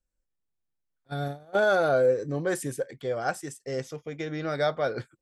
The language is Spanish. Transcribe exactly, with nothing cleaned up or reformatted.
Ah, no, hombre, si es, que va, si es, eso fue que vino acá para